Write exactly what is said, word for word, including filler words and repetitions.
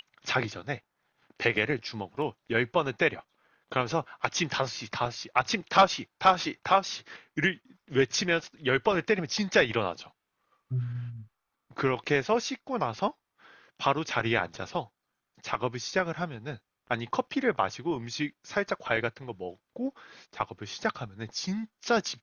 자기 전에 베개를 주먹으로 열 번을 때려. 그러면서 아침 다섯 시, 다섯 시, 아침 다섯 시, 다섯 시, 다섯 시를 외치면서 열 번을 때리면 진짜 일어나죠. 음. 그렇게 해서 씻고 나서 바로 자리에 앉아서 작업을 시작을 하면은, 아니 커피를 마시고 음식 살짝 과일 같은 거 먹고 작업을 시작하면은 진짜 집